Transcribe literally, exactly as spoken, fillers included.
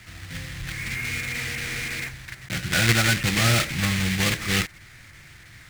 Sekarang kita akan coba mengubur ke